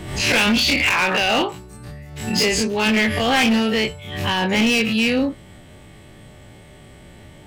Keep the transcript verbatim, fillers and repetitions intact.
from Chicago, which is wonderful. I know that uh, many of you